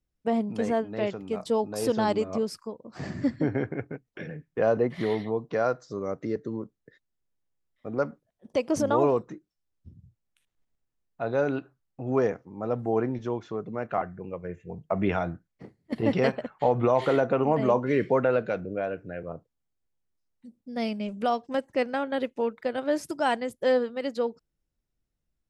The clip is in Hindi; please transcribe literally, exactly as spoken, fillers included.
बहन के नहीं साथ नहीं बैठ के सुनना, जोक नहीं सुना रही सुनना। थी उसको। यार एक जोक वो क्या सुनाती है तू, मतलब तेरे को बोर सुनाऊं? होती। अगर हुए मतलब बोरिंग जोक्स हुए तो मैं काट दूंगा भाई फोन अभी हाल। ठीक है। और ब्लॉक अलग करूंगा, नहीं ब्लॉक की रिपोर्ट अलग कर दूंगा, यार रखना है बात। नहीं नहीं, ब्लॉक मत करना वरना रिपोर्ट करना। वैसे तू गाने अ, मेरे जोक